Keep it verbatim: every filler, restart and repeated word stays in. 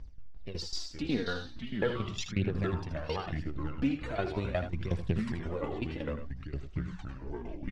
is steer every discrete event in our life because we have the gift of free will. We can